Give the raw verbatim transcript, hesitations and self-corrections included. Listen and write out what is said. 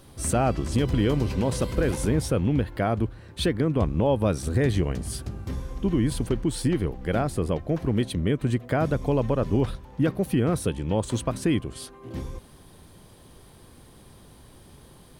e ampliamos nossa presença no mercado, chegando a novas regiões. Tudo isso foi possível graças ao comprometimento de cada colaborador e à confiança de nossos parceiros.